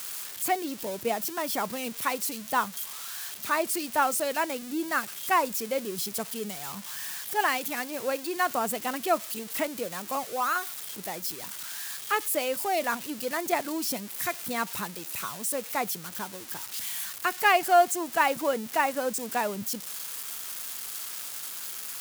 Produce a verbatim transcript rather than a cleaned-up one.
千里保镖，即摆小朋友歹喙斗，歹喙斗，所以咱的囡仔钙质咧流失足紧的哦。过来听见话，囡仔大细，敢若叫球啃着人讲哇有代志啊！啊，侪岁人，尤其咱遮女性较惊晒日头，所以钙质嘛较无够。啊，钙好煮钙粉，钙好煮钙粉一。